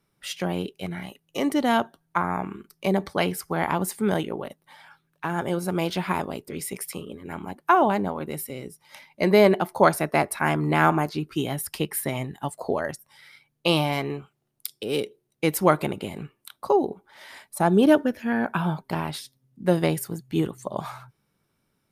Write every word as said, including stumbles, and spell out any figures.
straight, and I ended up um, in a place where I was familiar with. Um, it was a major highway, three sixteen. And I'm like, oh, I know where this is. And then, of course, at that time, now my G P S kicks in, of course, and it it's working again. Cool. So I meet up with her. Oh, gosh, the vase was beautiful.